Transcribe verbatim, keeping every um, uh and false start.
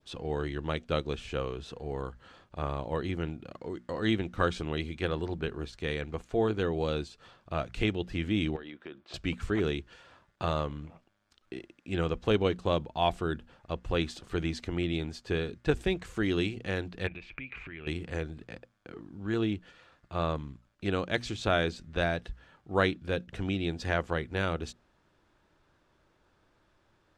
or your Mike Douglas shows, or uh, or even or, or even Carson, where you could get a little bit risque. And before there was uh, cable T V where you could speak freely, um, you know, the Playboy Club offered a place for these comedians to, to think freely and, and to speak freely and really, um, you know, exercise that right that comedians have right now to